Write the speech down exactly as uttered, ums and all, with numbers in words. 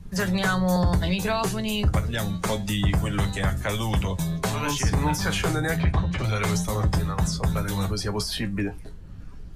Torniamo ai microfoni. Parliamo un po' di quello che è accaduto. Non si, non si accende neanche il computer questa mattina, non so bene come sia possibile.